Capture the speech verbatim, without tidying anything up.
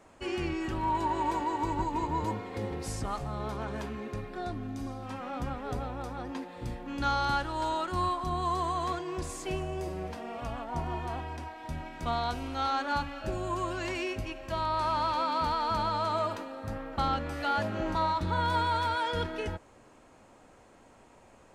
Saan ka man naroroon, sinta, pangarap ko'y ikaw, pagkat mahal kita.